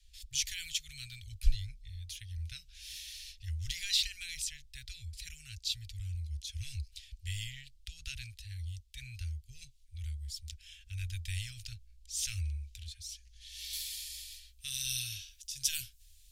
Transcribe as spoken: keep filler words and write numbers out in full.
뮤지컬 형식으로 만든 오프닝 예, 트랙입니다. 예, 우리가 실망했을 때도 새로운 아침이 돌아오는 것처럼 매일 또 다른 태양이 뜬다고 노래하고 있습니다. Another Day of the Sun 들으셨어요. 아, 진짜